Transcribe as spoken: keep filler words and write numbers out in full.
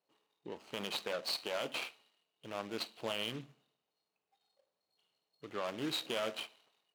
we'll finish that sketch. And on this plane, we'll draw a new sketch